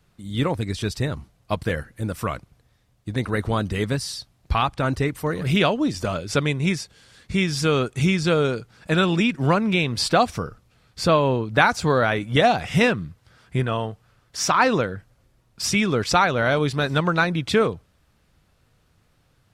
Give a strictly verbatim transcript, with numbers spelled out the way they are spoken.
You don't think it's just him up there in the front. You think Raekwon Davis popped on tape for you? He always does. I mean, he's he's a, he's a an elite run game stuffer. So that's where I, yeah, him, you know, Seiler, Sealer, Seiler, I always meant number ninety-two.